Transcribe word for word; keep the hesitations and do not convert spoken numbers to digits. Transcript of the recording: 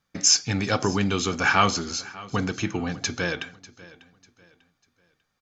lights in the upper windows of the houses when the people went to bed.